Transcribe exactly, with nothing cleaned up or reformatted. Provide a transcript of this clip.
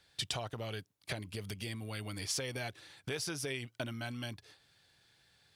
to talk about it, kind of give the game away when they say that. This is a an amendment